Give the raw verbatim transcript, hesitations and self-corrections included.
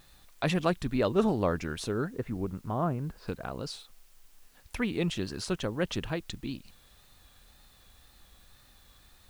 "I should like to be a little larger, sir, if you wouldn't mind," said Alice. "Three inches is such a wretched height to be."